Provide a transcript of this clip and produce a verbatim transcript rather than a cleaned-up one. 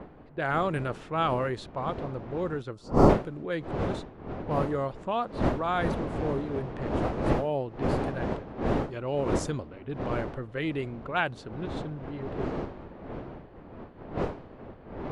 down in a flowery spot on the borders of sleep and wakefulness, while your thoughts rise before you in pictures, all disconnected, yet all assimilated by a pervading gladsomeness and beauty.